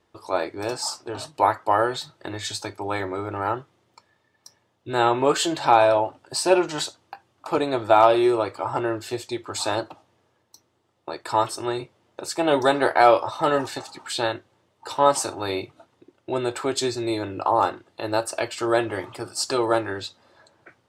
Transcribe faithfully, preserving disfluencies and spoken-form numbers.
look like this. There's black bars, and it's just like the layer moving around. Now, motion tile, instead of just putting a value like one hundred fifty percent, like constantly, that's going to render out one hundred fifty percent constantly when the Twitch isn't even on, and that's extra rendering because it still renders